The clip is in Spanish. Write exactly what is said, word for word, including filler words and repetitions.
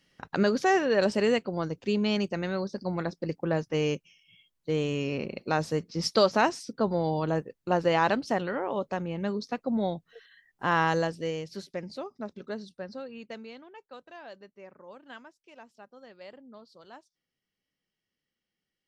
Ah, me gusta de las series de como de crimen y también me gustan como las películas de, de las de chistosas, como las, las de Adam Sandler, o también me gusta como a las de suspenso, las películas de suspenso, y también una que otra de terror, nada más que las trato de ver no solas.